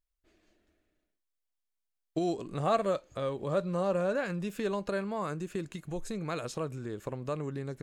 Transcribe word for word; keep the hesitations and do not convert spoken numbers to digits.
ونهار وهذا النهار هذا عندي فيه لونطرينمون، عندي فيه الكيك بوكسينغ مع العشرة د الليل. في رمضان ولينا